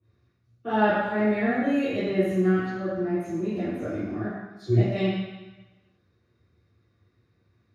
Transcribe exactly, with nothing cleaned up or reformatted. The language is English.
Uh, primarily, it is not to work nights and weekends anymore. I Sweet. think